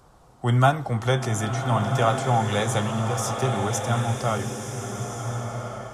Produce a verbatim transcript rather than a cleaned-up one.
Woodman complète les études en littérature anglaise à l'université de Western Ontario.